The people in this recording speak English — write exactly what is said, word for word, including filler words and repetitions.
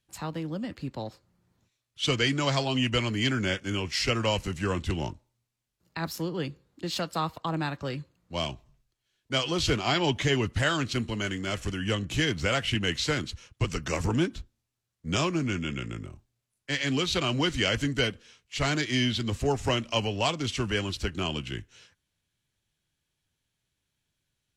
That's how they limit people. So they know how long you've been on the internet, and they'll shut it off if you're on too long. Absolutely. It shuts off automatically. Wow. Now, listen, I'm okay with parents implementing that for their young kids. That actually makes sense. But the government? No, no, no, no, no, no, no. And, and listen, I'm with you. I think that China is in the forefront of a lot of this surveillance technology.